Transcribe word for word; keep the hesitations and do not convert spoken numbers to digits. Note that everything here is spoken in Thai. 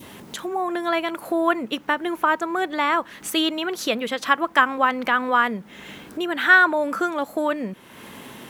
ชั่วโมงนึงอะไรกันคุณอีกแป๊บนึงฟ้าจะมืดแล้วซีนนี้มันเขียนอยู่ชัดๆว่ากลางวันกลางวันนี่มันห้าโมงครึ่งแล้วคุณ